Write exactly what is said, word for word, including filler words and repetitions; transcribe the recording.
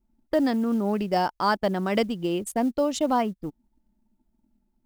ಆತನನ್ನು ನೋಡಿದ ಆತನ ಮಡದಿಗೆ ಸಂತೋಷವಾಯಿತು.